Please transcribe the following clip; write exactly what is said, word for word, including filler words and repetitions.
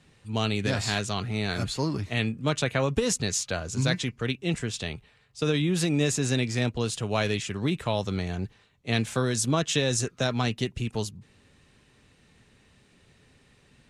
money that yes, it has on hand. Absolutely. And much like how a business does. It's mm-hmm. actually pretty interesting. So they're using this as an example as to why they should recall the man. And for as much as that might get people's